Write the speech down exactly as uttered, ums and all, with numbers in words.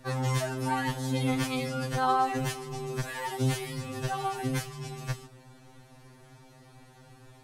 Crashing in the dark, crashing in the dark.